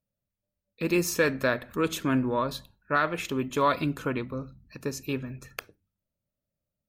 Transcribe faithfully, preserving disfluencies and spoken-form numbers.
It is said that Richmond was "ravished with joy incredible" at this event.